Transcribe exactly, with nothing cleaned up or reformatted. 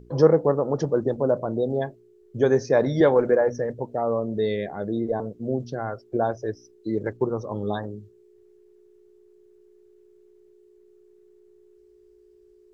yo recuerdo mucho por el tiempo de la pandemia, yo desearía volver a esa época donde habían muchas clases y recursos online.